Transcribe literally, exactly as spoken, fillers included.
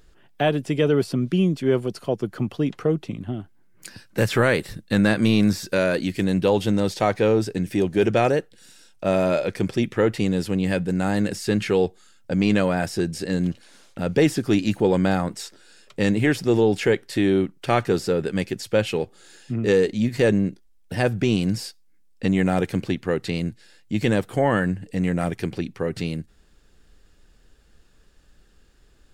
Added together with some beans, you have what's called the complete protein, huh? That's right. And that means uh, you can indulge in those tacos and feel good about it. Uh, a complete protein is when you have the nine essential amino acids in uh, basically equal amounts. And here's the little trick to tacos, though, that make it special. Mm-hmm. Uh, you can have beans, and you're not a complete protein. You can have corn, and you're not a complete protein.